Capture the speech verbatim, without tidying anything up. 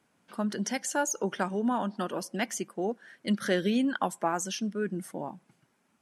Kommt in Texas, Oklahoma und Nordost-Mexiko in Prairien auf basischen Böden vor.